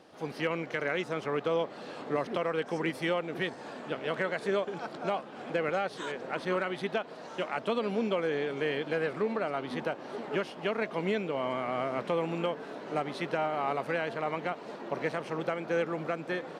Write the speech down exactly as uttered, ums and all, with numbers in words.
función que realizan, sobre todo los toros de cubrición, en fin, yo, yo creo que ha sido, no, de verdad, ha sido una visita, yo, a todo el mundo le, le, le deslumbra la visita. Yo, yo recomiendo a, a todo el mundo la visita a la Feria de Salamanca porque es absolutamente deslumbrante.